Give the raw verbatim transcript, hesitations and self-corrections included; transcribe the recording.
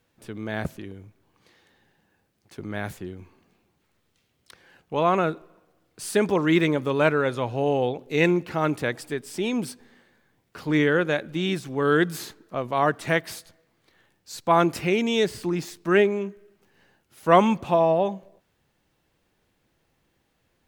to Matthew, to Matthew. Well, on a simple reading of the letter as a whole, in context, it seems clear that these words of our text spontaneously spring from Paul